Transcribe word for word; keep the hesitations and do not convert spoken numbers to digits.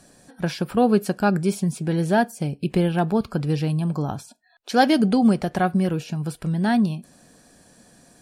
расшифровывается как десенсибилизация и переработка движением глаз. Человек думает о травмирующем воспоминании